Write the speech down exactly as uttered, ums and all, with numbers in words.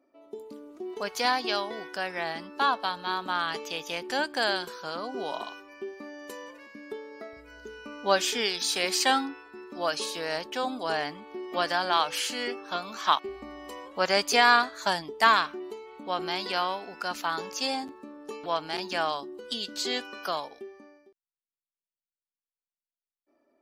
我家有五个人，爸爸妈妈、姐姐哥哥和我。我是学生，我学中文，我的老师很好。我的家很大，我们有五个房间，我们有一只狗。